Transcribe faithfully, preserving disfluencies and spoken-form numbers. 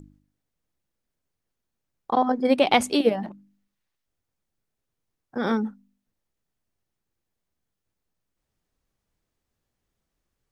Oh, jadi kayak S I ya? Heeh.